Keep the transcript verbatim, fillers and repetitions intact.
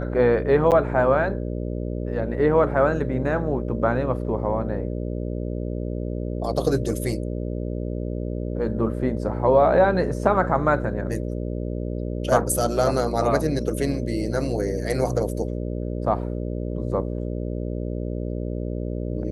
ايه هو الحيوان يعني ايه هو الحيوان اللي بينام وبتبقى عينيه مفتوحة وهو نايم؟ اعتقد الدولفين. الدولفين صح، هو يعني السمك عامة يعني. مش عارف، صح بس اللي صح انا معلوماتي اه ان الدولفين بينام وعين واحده مفتوحه. صح بالظبط.